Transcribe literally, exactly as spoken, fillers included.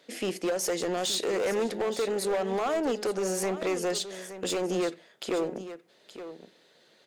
cinquenta, ou seja, nós, é muito bom termos o online e todas as empresas hoje em dia que eu